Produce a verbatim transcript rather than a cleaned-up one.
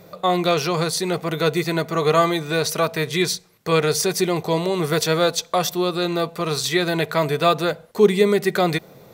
angazhohet si në përgatitjen e programit dhe strategjisë për secilën komunë veç e veç, ashtu edhe në përzgjedhjen e kandidatëve, kur jemi të kandidatë.